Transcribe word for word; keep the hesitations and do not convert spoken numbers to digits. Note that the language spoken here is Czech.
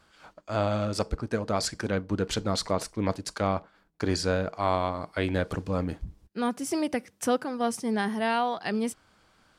zapeklité otázky, které bude před nás klásť klimatická krize a, a jiné problémy. No a ty si mi tak celkom vlastne nahral a mne